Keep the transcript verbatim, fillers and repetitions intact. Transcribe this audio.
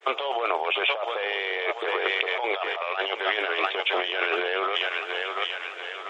Bueno, pues eso hace que, que pongan para el año que viene veintiocho millones de euros.